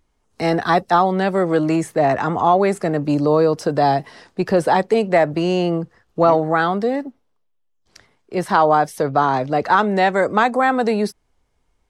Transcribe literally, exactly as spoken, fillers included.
And I, I'll never release that. I'm always going to be loyal to that because I think that being well-rounded is how I've survived. Like I'm never, my grandmother used